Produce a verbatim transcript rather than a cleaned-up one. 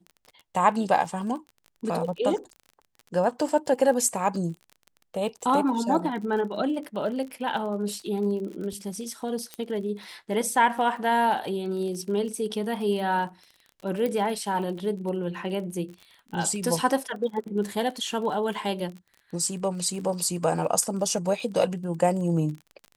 تعبني بقى، فاهمة؟ بتقول ايه؟ فبطلت. جربته فترة كده بس تعبني، تعبت اه، تعبت ما هو بسببه. متعب، ما انا بقول لك بقول لك لا، هو مش يعني مش لذيذ خالص الفكره دي. ده لسه عارفه واحده، يعني زميلتي كده، هي اوريدي عايشه على الريد بول والحاجات دي. آه، مصيبة. بتصحى تفطر بيها، انت متخيله بتشربه اول حاجه؟ مصيبة مصيبة مصيبة، أنا أصلا بشرب واحد وقلبي بيوجعني يومين.